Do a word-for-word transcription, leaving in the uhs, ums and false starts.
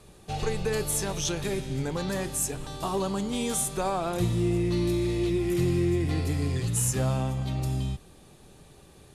Прийдеться вже геть, не минеться, але мені здається,